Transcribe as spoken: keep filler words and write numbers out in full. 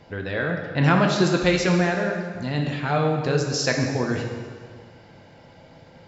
there. And how much does the peso matter? And how does the second quarter